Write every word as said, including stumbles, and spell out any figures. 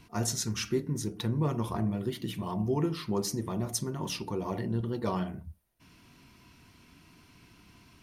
Als es im späten September noch einmal richtig warm wurde, schmolzen die Weihnachtsmänner aus Schokolade in den Regalen.